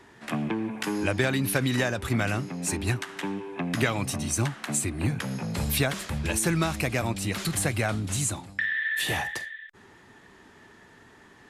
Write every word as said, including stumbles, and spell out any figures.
La berline familiale à prix malin, c'est bien. Garantie dix ans, c'est mieux. Fiat, la seule marque à garantir toute sa gamme dix ans. Fiat.